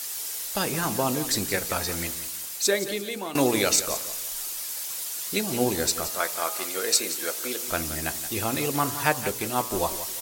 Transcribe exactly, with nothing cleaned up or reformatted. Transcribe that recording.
Tai ihan vaan yksinkertaisemmin, senkin limanuljaska. Limanuljaska taitaakin jo esiintyä pilkkanimenä ihan ilman Haddockin apua,